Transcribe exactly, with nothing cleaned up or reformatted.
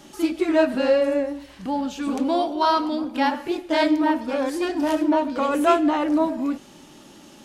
si tu le veux. Bonjour mon roi, mon capitaine, ma vieille colonel, ma vieille colonel, mon goût.